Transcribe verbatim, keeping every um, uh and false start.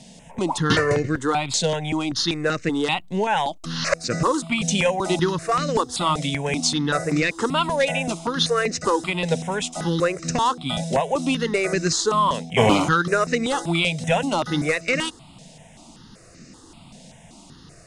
Turner Overdrive song You Ain't Seen Nothing Yet? Well, suppose B T O were to do a follow-up song to You Ain't Seen Nothing Yet, commemorating the first line spoken in the first full-length talkie. What would be the name of the song? You ain't heard nothing yet, we ain't done nothing yet, it ain't